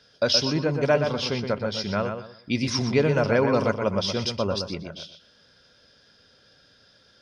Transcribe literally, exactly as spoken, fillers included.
Assoliren gran ressò internacional i difongueren arreu les reclamacions palestines.